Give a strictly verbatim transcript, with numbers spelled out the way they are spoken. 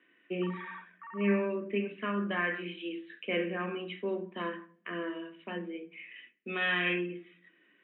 Eu tenho saudades disso, quero realmente voltar a fazer. Mas